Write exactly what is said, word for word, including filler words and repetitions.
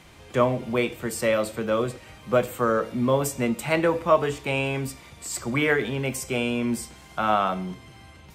don't wait for sales for those. But for most Nintendo published games, Square Enix games, um,